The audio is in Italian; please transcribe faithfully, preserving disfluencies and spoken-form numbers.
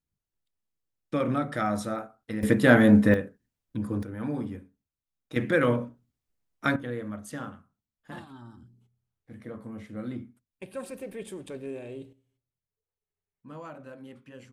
Torno a casa ed effettivamente incontro mia moglie, che però anche lei è marziana, eh, Ah, perché l'ho conosciuta lì. e cosa ti è piaciuto di lei? Ma guarda, mi è piaciuto.